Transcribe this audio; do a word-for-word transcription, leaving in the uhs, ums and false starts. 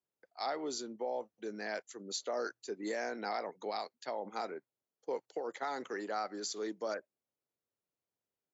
I was involved in that from the start to the end. Now, I don't go out and tell them how to put, pour concrete, obviously, but